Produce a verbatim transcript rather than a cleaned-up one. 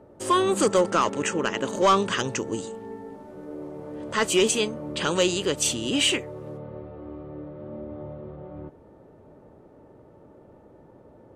疯子都搞不出来的荒唐主意。他决心成为一个骑士。